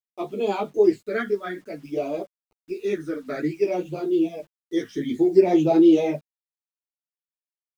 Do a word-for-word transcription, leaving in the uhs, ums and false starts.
अपने आप को इस तरह डिवाइड कर दिया है कि एक जरदारी की राजधानी है, एक शरीफों की राजधानी है,